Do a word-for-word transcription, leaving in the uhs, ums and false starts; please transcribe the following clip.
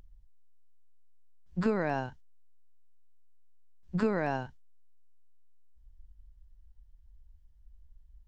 Gura, Gura.